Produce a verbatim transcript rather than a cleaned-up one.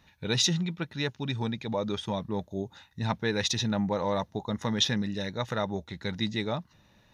Registration की प्रक्रिया पूरी होने के बाद दोस्तों आप लोगों को यहाँ पे रजिस्ट्रेशन नंबर और आपको कंफर्मेशन मिल जाएगा, फिर आप ओके कर दीजिएगा।